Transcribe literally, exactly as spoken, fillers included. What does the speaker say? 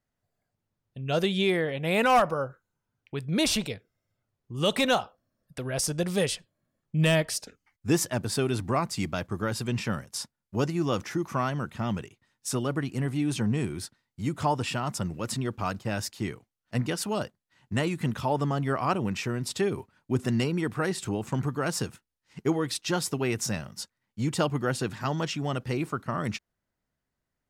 Another year in Ann Arbor with Michigan looking up at the rest of the division. Next. This episode is brought to you by Progressive Insurance. Whether you love true crime or comedy, celebrity interviews or news, you call the shots on what's in your podcast queue. And guess what? Now you can call them on your auto insurance too with the Name Your Price tool from Progressive. It works just the way it sounds. You tell Progressive how much you want to pay for car insurance.